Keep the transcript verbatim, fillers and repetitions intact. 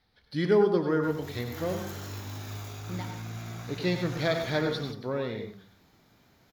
Do you know where the Royal Rumble came from? No. It came from Pat Patterson's brain.